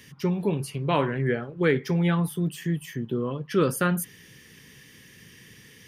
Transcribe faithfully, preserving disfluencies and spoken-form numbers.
中共情报人员为中央苏区取得这三次